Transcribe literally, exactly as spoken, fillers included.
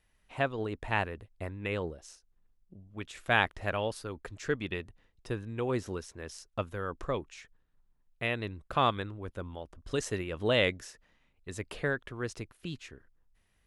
heavily padded and nailless, which fact had also contributed to the noiselessness of their approach, and in common with a multiplicity of legs, is a characteristic feature